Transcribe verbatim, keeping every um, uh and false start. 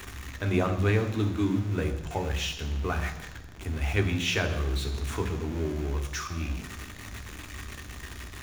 and the unveiled lagoon lay polished and black in the heavy shadows at the foot of the wall of tree.